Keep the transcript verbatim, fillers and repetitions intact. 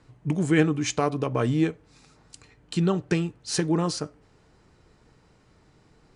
do governo do estado da Bahia, que não tem segurança.